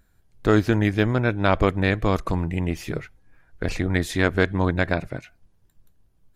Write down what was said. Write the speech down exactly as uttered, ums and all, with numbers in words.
Doeddwn i ddim yn adnabod neb o'r cwmni neithiwr, felly wnes i yfed mwy nag arfer.